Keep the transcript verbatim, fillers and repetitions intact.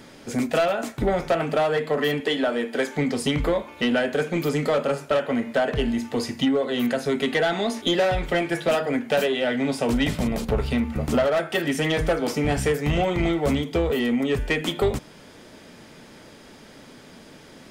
las entradas. Y bueno, está la entrada de corriente y la de tres punto cinco. Eh, la de tres punto cinco de atrás es para conectar el dispositivo en caso de que queramos, y la de enfrente es para conectar eh, algunos audífonos, por ejemplo. La verdad que el diseño de estas bocinas es muy muy bonito, eh, muy estético.